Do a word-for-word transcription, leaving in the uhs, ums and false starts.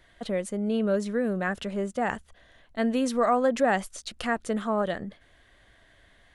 letters in Nemo's room after his death, and these were all addressed to Captain Hawdon.